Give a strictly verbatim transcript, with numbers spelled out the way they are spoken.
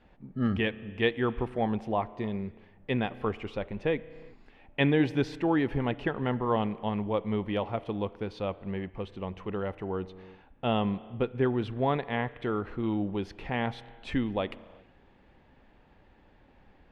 Mm. Get get your performance locked in in that first or second take. And there's this story of him, I can't remember on, on what movie, I'll have to look this up and maybe post it on Twitter afterwards. Um, but there was one actor who was cast to like